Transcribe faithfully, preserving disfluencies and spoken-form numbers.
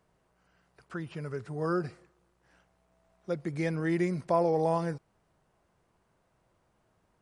the preaching of His Word. Let's begin reading. Follow along.